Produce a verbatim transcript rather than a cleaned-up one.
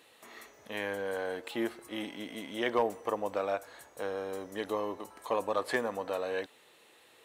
Keith i, i, i jego promodele, jego kolaboracyjne modele.